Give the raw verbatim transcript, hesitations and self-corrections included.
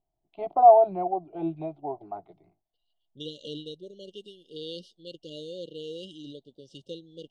¿Qué es para vos el network, el network marketing? Mira, el network marketing es mercadeo de redes y lo que consiste el mercadeo